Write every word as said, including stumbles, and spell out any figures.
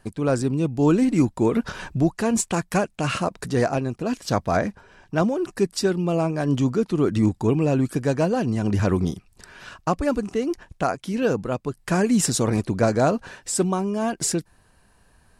Itu lazimnya boleh diukur bukan setakat tahap kejayaan yang telah tercapai, namun kecermelangan juga turut diukur melalui kegagalan yang diharungi. Apa yang penting, tak kira berapa kali seseorang itu gagal, semangat serta